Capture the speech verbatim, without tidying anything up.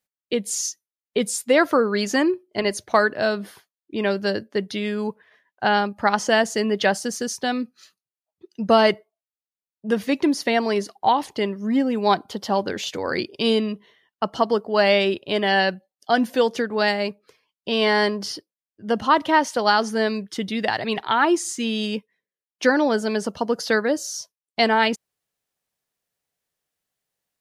it's it's there for a reason, and it's part of, you know, the the due um, process in the justice system. But the victims' families often really want to tell their story in a public way, in a unfiltered way, and the podcast allows them to do that. I mean, I see journalism as a public service, and I